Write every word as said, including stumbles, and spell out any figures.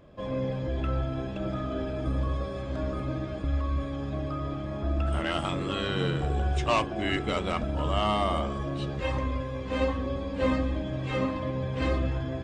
Karahanlı, çok büyük adam Polat.